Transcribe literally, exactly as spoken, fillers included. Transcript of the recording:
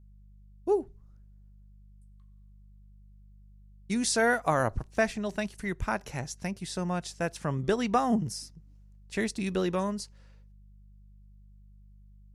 Woo! You, sir, are a professional. Thank you for your podcast. Thank you so much. That's from Billy Bones. Cheers to you, Billy Bones.